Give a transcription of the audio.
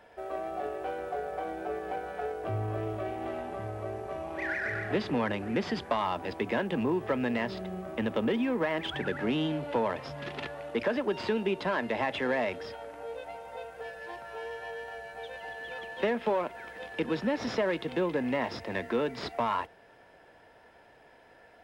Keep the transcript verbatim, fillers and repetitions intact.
This morning, Missus Bob has begun to move from the nest in the familiar ranch to the green forest, because it would soon be time to hatch her eggs. Therefore, it was necessary to build a nest in a good spot.